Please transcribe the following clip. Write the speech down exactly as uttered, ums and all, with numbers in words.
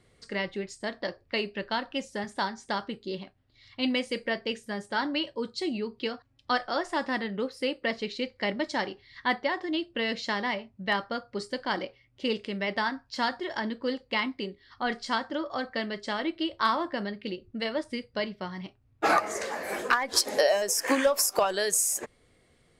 Graduate स्तर तक कई प्रकार के संस्थान स्थापित किए हैं। इनमें से प्रत्येक संस्थान में उच्च योग्य और असाधारण रूप से प्रशिक्षित कर्मचारी, अत्याधुनिक प्रयोगशालाएं, व्यापक पुस्तकालय, खेल के मैदान, छात्र अनुकूल कैंटीन और छात्रों और कर्मचारियों के आवागमन के लिए व्यवस्थित परिवहन है। आज स्कूल ऑफ स्कॉलर्स